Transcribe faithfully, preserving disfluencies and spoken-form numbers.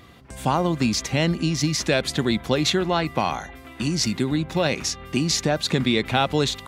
Follow these ten easy steps to replace your light bar. Easy to replace. These steps can be accomplished